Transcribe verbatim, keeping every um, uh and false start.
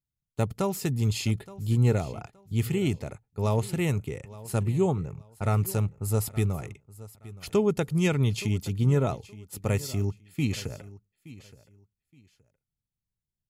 Топтался денщик генерала, ефрейтор Клаус Ренке с объемным ранцем за спиной. «Что вы так нервничаете, генерал?» — спросил Фишер.